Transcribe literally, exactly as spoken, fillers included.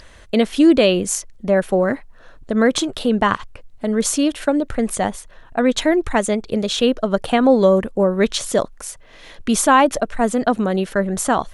In a few days, therefore, the merchant came back and received from the princess a return present in the shape of a camel load or rich silks, besides a present of money for himself.